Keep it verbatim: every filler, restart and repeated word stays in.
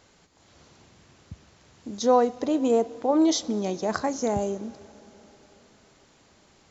джой привет помнишь меня я хозяин